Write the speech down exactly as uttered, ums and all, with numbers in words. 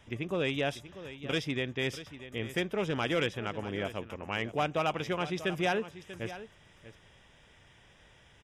veinticinco de ellas residentes en centros de mayores en la comunidad autónoma. En cuanto a la presión asistencial, es